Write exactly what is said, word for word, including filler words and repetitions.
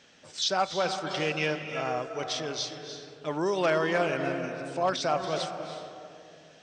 Southwest Virginia, uh, which is a rural area, and then the far southwest